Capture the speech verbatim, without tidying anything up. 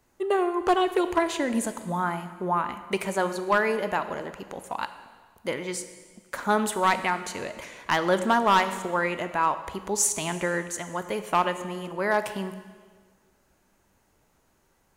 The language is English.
No, but I feel pressure. And he's like, why? Why? Because I was worried about what other people thought. That it just comes right down to it. I lived my life worried about people's standards and what they thought of me and where I came